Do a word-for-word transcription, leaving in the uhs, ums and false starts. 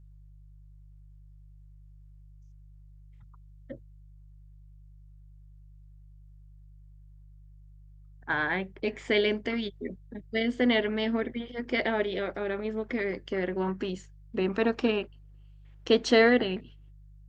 Ay, excelente vicio. No puedes tener mejor vicio que ahora, ahora mismo que, que ver One Piece. Ven, pero que, qué chévere.